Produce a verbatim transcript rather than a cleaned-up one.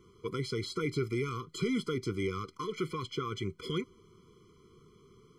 what they say state-of-the-art, two state-of-the-art ultra-fast charging point